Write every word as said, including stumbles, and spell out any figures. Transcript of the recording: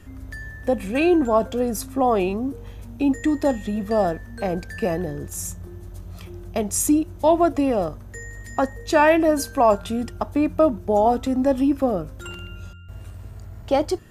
The rainwater is flowing into the river and canals. And see over there, a child has floated a paper boat in the river. Get a